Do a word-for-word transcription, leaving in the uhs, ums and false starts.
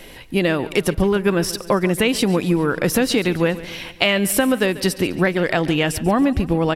you know, it's a polygamous organization what you were associated with. And some of the just the regular L D S Mormon people were like,